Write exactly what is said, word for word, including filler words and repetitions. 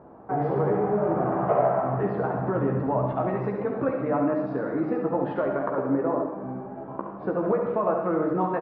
It's brilliant to watch. I mean, it's completely unnecessary. He's hit the ball straight back over the middle. So the whip follow through is not necessary.